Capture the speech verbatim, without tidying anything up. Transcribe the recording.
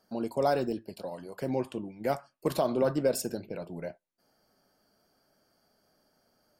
molecolare del petrolio, che è molto lunga, portandolo a diverse temperature.